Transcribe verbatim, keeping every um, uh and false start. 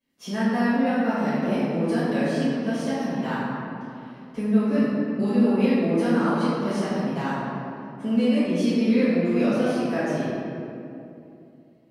지난달 훈련과 다르게 오전 열 시부터 시작합니다. 등록은 오는 오 일 오전 아홉 시부터 시작합니다. 국내는 이십일 일 오후 여섯 시까지,